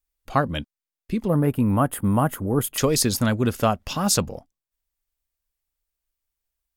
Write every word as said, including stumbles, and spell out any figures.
apartment, people are making much, much worse choices than I would have thought possible.